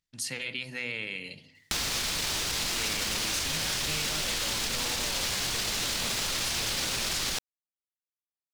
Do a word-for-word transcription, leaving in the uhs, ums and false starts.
series de, de medicina, pero del otro, del otro, por así decirlo,